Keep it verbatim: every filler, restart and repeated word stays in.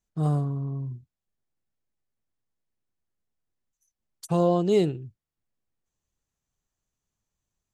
어, 저는